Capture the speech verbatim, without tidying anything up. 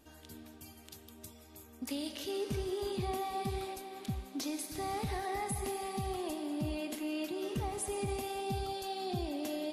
देखी थी है जिस तरह से